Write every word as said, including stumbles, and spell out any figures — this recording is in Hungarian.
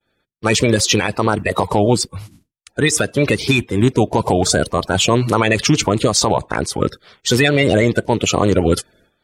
Na és mindezt csinálta már bekakaózva. Részt vettünk egy hét indító kakaószertartáson, amelynek csúcspontja a szabadtánc volt, és az élmény eleinte pontosan annyira volt